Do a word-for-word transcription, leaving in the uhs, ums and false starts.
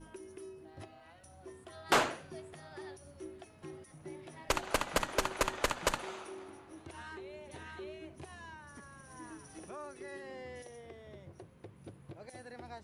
Oke. Oke, terima kasih.